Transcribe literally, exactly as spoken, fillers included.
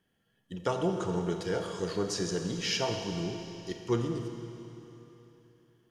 Il part donc en Angleterre rejoindre ses amis Charles Gounod et Pauline.